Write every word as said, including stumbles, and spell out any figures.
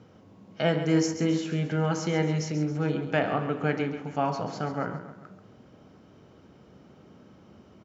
At this stage we do not see any significant impact on the credit profiles of several.